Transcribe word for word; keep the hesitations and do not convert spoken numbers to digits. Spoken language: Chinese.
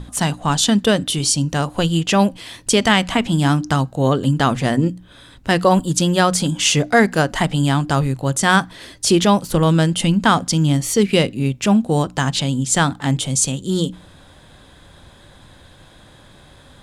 在华盛顿举行的会议中接待太平洋岛国领导人。白宫已经邀请十二个太平洋岛屿国家，其中所罗门群岛今年四月与中国达成一项安全协议。